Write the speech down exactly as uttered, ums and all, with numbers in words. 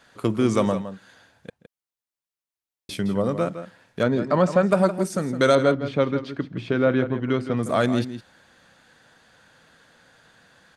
bakıldığı zaman şimdi bana da yani, yani ama sen de haklısın. Beraber dışarıda çıkıp bir şeyler yapabiliyorsanız aynı iş